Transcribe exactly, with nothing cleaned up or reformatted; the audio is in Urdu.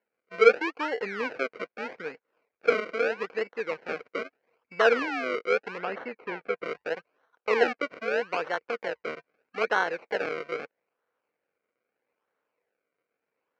دہلی کو انیس سو چھتیس میں ہٹلر کی درخواست پر برلن میں ایک نمائشی کھیل کے طور پر اولمپکس میں باضابطہ طور پر متعارف کرایا گیا۔